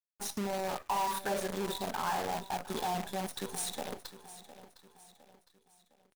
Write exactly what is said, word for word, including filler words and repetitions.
more of Resolution Island at the entrance to the strait.